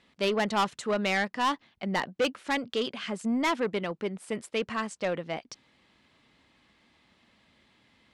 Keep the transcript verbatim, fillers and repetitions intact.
They went off to America, and that big front gate has never been opened since they passed out of it.